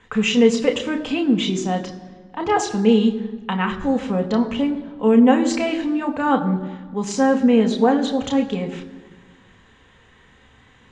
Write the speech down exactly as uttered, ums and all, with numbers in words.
"Cushion is fit for a king," she said, "and as for me, an apple for a dumpling, or a nosegay from your garden, will serve me as well as what I give."